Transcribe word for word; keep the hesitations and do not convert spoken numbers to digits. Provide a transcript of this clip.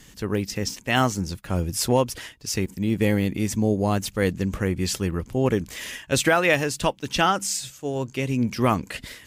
to retest thousands of COVID swabs to see if the new variant is more widespread than previously reported. Australia has topped the charts for getting drunk.